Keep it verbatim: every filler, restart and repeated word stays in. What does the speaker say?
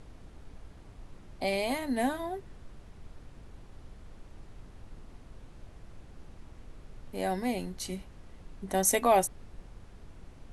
É, não, realmente. Então você gosta.